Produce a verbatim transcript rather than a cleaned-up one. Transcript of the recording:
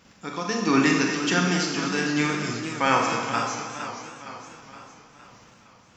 According to Lin, the teacher made students kneel in front of the class.